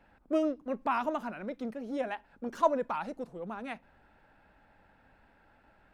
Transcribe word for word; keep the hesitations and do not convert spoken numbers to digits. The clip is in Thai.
มึงมันปลาเข้ามาขนาดนั้นไม่กินก็เฮี้ยแล้วมึงเข้าไปในป่าให้กูถุยออกมาไง